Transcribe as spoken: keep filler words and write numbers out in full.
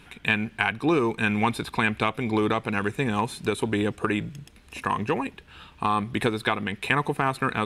and add glue, and once it's clamped up and glued up and everything else, this will be a pretty strong joint um, because it's got a mechanical fastener as